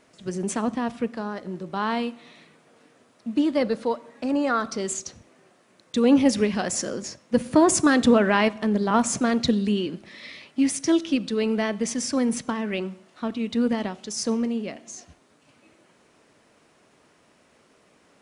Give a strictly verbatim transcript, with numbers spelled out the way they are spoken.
It was in South Africa, in Dubai. Be there before any artist doing his rehearsals. The first man to arrive and the last man to leave. You still keep doing that. This is so inspiring. How do you do that after so many years?